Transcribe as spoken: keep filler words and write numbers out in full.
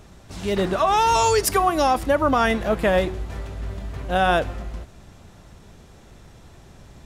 Get it. Oh, it's going off. Never mind. Okay. Uh...